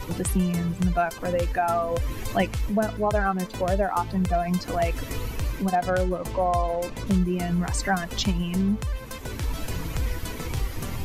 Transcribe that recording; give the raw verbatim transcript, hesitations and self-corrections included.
the scenes in the book where they go, like, wh- while they're on their tour, they're often going to, like, whatever local Indian restaurant chain